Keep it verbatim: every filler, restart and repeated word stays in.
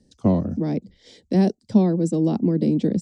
car. Right. That car was a lot more dangerous.